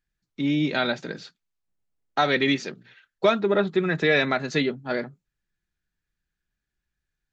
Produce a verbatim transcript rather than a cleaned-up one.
Y a las tres. A ver, y dice, ¿cuántos brazos tiene una estrella de mar? Sencillo. A ver.